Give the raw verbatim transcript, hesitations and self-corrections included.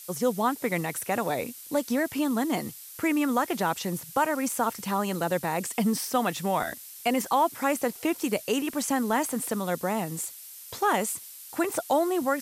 you'll want for your next getaway, like European linen, premium luggage options, buttery soft Italian leather bags, and so much more. And is all priced at fifty to eighty percent less than similar brands. Plus, Quince only works